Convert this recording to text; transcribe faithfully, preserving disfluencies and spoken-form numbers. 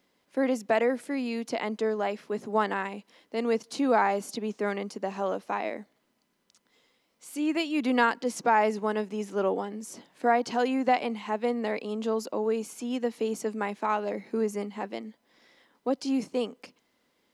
For it is better for you to enter life with one eye than with two eyes to be thrown into the hell of fire. See that you do not despise one of these little ones, for I tell you that in heaven their angels always see the face of my Father who is in heaven. What do you think?